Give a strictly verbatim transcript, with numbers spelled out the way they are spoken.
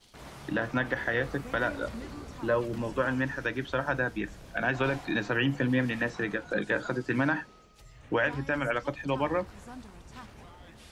اللي هتنجح حياتك. فلا لا، لو موضوع المنحة ده جه بصراحة ده بيفرق. أنا عايز أقول لك إن سبعين في المية من الناس اللي جا- جا- خدت المنح وعرفت تعمل علاقات حلوة بره